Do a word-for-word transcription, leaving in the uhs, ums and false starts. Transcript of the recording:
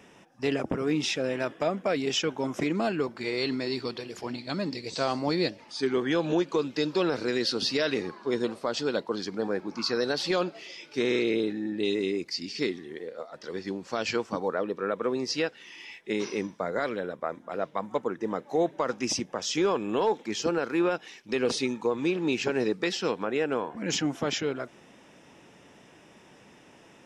de la provincia de La Pampa, y eso confirma lo que él me dijo telefónicamente, que estaba muy bien. Se lo vio muy contento en las redes sociales después del fallo de la Corte Suprema de Justicia de la Nación, que le exige, a través de un fallo favorable para la provincia, eh, en pagarle a la, Pampa, a la Pampa por el tema coparticipación, ¿no? Que son arriba de los cinco mil millones de pesos, Mariano. Bueno, es un fallo de la